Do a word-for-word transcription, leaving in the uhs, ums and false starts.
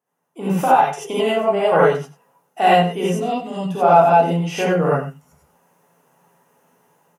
In fact, he never married and is not known to have had any children.